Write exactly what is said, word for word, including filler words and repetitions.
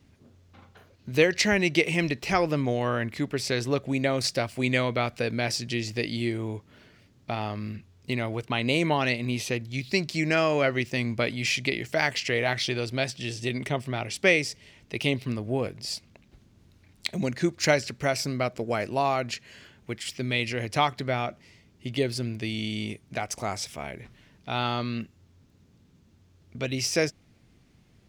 they're trying to get him to tell them more. And Cooper says, look, we know stuff. We know about the messages that you, um, you know, with my name on it. And he said, you think you know everything, but you should get your facts straight. Actually, those messages didn't come from outer space. They came from the woods. And when Coop tries to press him about the White Lodge, which the Major had talked about, he gives him the, that's classified. Um, but he says,